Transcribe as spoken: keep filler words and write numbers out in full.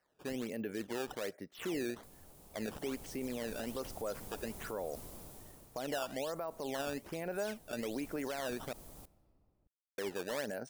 giving the individual's right to choose, and the state's seemingly endless quest for control. Find out more about the Law in Canada and the weekly rallies to raise awareness